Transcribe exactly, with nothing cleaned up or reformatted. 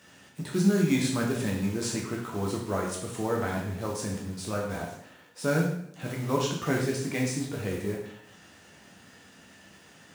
It was no use my defending the sacred cause of rights before a man who held sentiments like that, so, having lodged a protest against his behaviour,